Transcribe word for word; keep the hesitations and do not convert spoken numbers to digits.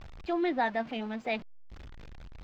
बच्चों में ज़्यादा फेमस है।